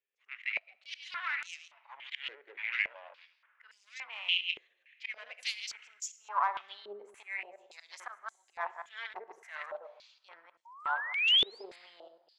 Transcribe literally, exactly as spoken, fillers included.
Let me continue our lead series here. Just a little bit of our third episode in you know, introducing lead